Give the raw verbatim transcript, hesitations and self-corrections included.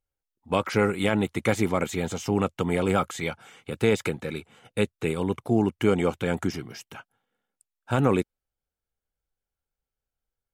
Butcher jännitti käsivarsiensa suunnattomia lihaksia ja teeskenteli, ettei ollut kuullut työnjohtajan kysymystä. Hän oli